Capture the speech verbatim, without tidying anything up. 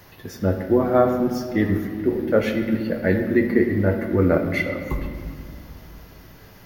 des Naturhafens geben viele unterschiedliche Einblicke in Naturlandschaft.